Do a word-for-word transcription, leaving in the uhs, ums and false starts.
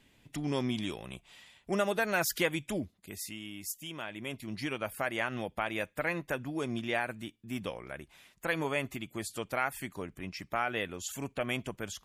ventuno milioni. Una moderna schiavitù che si stima alimenti un giro d'affari annuo pari a trentadue miliardi di dollari. Tra i moventi di questo traffico il principale è lo sfruttamento per